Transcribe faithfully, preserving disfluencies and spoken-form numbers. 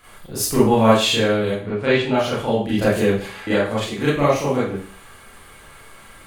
spróbować jakby wejść w nasze hobby, takie jak właśnie gry planszowe, gry